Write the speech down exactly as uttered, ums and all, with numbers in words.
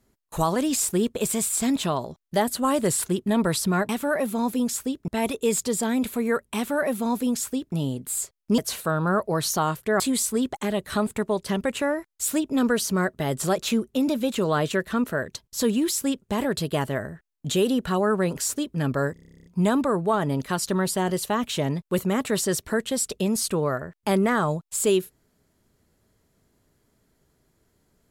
Quality sleep is essential. That's why the Sleep Number Smart Ever-Evolving Sleep Bed is designed for your ever-evolving sleep needs. It's firmer or softer to sleep at a comfortable temperature? Sleep Number Smart Beds let you individualize your comfort, so you sleep better together. J D Power ranks Sleep Number number one in customer satisfaction with mattresses purchased in-store. And now, save